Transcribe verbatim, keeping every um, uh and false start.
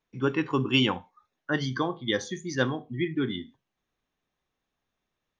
doit être brillant, indiquant qu'il y a suffisamment d'huile d'olive.